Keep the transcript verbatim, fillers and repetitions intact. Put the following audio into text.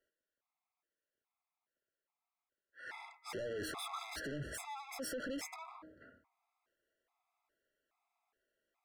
Sláva Isusu Christu.